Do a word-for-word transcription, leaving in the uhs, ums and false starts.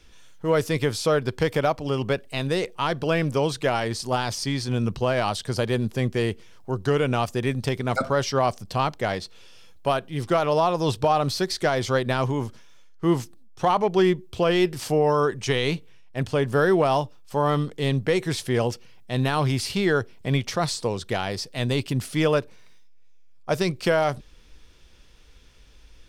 who I think have started to pick it up a little bit. And they, I blamed those guys last season in the playoffs because I didn't think they were good enough. They didn't take enough yep. pressure off the top guys. But you've got a lot of those bottom six guys right now who've who've probably played for Jay and played very well for him in Bakersfield. And now he's here, and he trusts those guys, and they can feel it. I think uh,